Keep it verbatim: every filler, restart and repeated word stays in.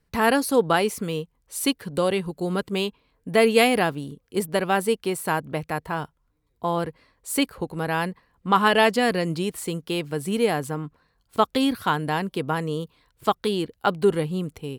اٹھارہ سو بایس میں سکھ دور حکومت میں دریائے راوی اس دروازے کے ساتھ بہتا تھا اور سکھ حکمران مہاراجہ رنجیت سنگھ کے وزیر اعظم فقیر خاندان کے بانی فقیر عبدالرحیم تھے۔